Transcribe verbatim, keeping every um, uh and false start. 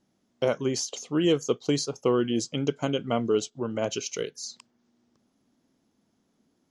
At least three of the police authority's independent members were magistrates.